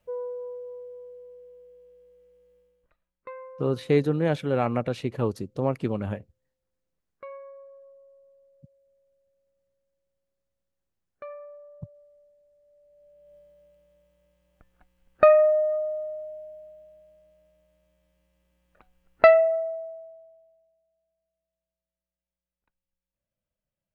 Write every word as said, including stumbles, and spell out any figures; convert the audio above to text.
তো সেই জন্যই আসলে রান্নাটা শেখা উচিত, তোমার কি মনে হয়?